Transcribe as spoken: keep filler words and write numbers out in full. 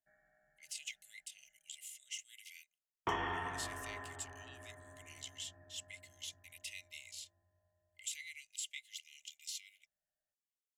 We had such a great time. It was a first-rate event. I want to say thank you to all of the organizers, speakers, and attendees. I was hanging out in the speakers lounge and decided